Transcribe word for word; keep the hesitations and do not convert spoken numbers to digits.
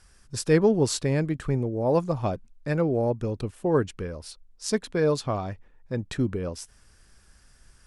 The stable will stand between the wall of the hut and a wall built of forage bales, six bales high and two bales.